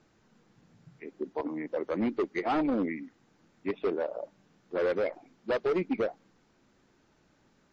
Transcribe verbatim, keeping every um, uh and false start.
este, por mi departamento que amo y, y esa es la, la verdad. La política